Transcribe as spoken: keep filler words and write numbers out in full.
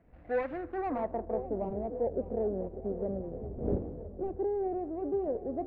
Кожен кілометр просування – це українській землі. На крилі розводив і